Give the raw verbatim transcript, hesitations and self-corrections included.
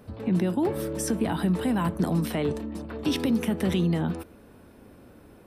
im Beruf sowie auch im privaten Umfeld. Ich bin Katharina.